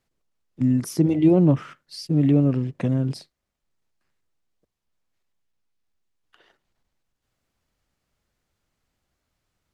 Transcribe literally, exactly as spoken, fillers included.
السيميليونر السيميليونر كانالز.